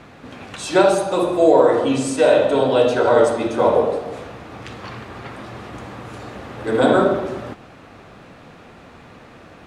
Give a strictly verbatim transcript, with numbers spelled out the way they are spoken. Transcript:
Just before he said, don't let your hearts be troubled. Remember?